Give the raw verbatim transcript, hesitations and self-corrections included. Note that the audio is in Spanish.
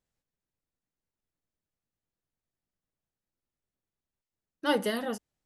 No, y tienes razón.